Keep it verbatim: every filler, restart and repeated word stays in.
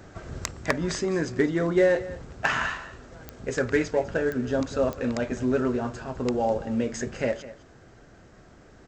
Have you seen this video yet? It's a baseball player who jumps up and like is literally on top of the wall and makes a catch.